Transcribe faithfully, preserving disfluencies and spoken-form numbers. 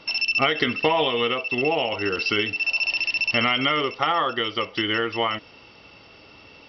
I can follow it up the wall here, see? And I know the power goes up through there is why I'm